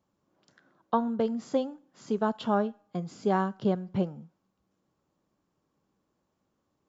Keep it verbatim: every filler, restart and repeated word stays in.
Ong Beng Seng, Siva Choy and Seah Kian Peng.